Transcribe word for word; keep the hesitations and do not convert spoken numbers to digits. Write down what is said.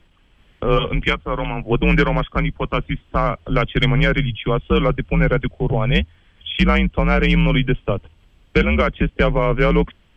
uh, în piața Roman Vodă, unde romașcanii pot asista la ceremonia religioasă, la depunerea de coroane și la intonarea imnului de stat. Pe lângă acestea va avea loc